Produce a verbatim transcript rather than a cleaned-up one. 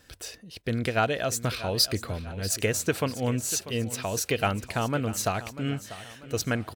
Ich bin gerade erst nach Haus gekommen, als Gäste von uns ins Haus gerannt kamen und sagten, dass mein